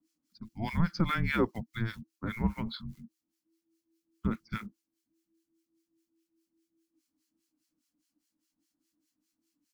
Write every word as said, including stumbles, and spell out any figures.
अच्छा, नॉनवेज चलाएँगे आप अपने एनुअल फंक्शन में? अच्छा।